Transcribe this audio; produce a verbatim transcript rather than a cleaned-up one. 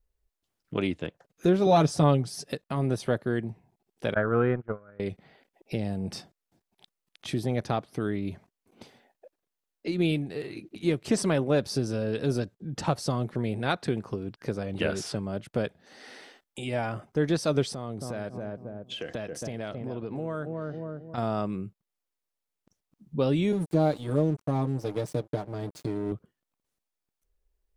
What do you think? There's a lot of songs on this record that I really enjoy, and choosing a top three. I mean, you know, "Kissing My Lips" is a is a tough song for me not to include because I enjoy yes. it so much. But yeah, there are just other songs oh, that that that, sure, that sure. stand out stand a little out bit more. more. Um, well, you've got your own problems. I guess I've got mine too.